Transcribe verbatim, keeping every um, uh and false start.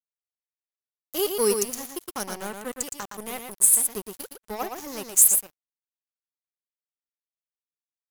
এই ঐতিহাসিক খননৰ প্ৰতি আপোনাৰ উৎসাহ দেখি বৰ ভাল লাগিছে।